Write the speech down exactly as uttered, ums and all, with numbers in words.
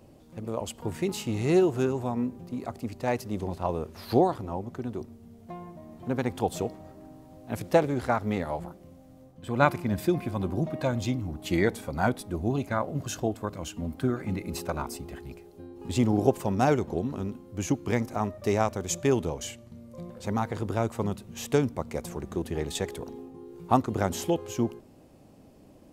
hebben we als provincie heel veel van die activiteiten die we ons hadden voorgenomen kunnen doen. En daar ben ik trots op en daar vertellen we u graag meer over. Zo laat ik in een filmpje van de beroepentuin zien hoe Tjeerd vanuit de horeca omgeschoold wordt als monteur in de installatietechniek. We zien hoe Rob van Muilenkom een bezoek brengt aan Theater de Speeldoos. Zij maken gebruik van het steunpakket voor de culturele sector. Hanke Bruins Slot bezoekt